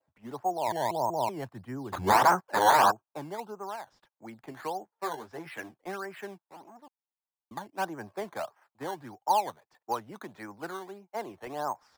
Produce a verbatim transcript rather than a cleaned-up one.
Beautiful lawn. All you have to do is water, and they'll do the rest. Weed control, fertilization, aeration, might not even think of. They'll do all of it, while you can do literally anything else.